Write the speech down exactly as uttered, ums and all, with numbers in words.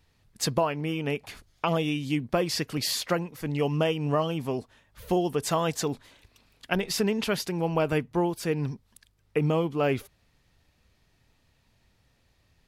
to Bayern Munich, that is you basically strengthen your main rival for the title. And it's an interesting one where they've brought in Immobile.